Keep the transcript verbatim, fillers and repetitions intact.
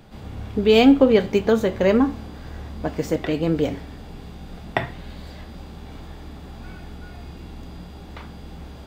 bien cubiertitos de crema para que se peguen bien.